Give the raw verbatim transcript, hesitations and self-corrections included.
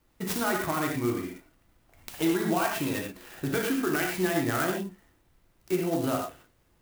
It's an iconic movie. And rewatching it, especially for nineteen ninety-nine, it holds up.